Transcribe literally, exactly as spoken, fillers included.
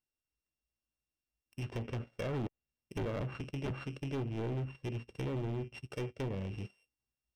E quanto à série, eu acho que eu acho que devemos ser extremamente cautelosos.